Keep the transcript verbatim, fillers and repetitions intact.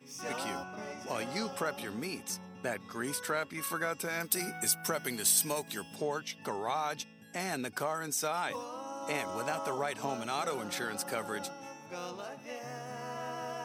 While you prep your meats, that grease trap you forgot to empty is prepping to smoke your porch, garage, and the car inside. And without the right home and auto insurance coverage,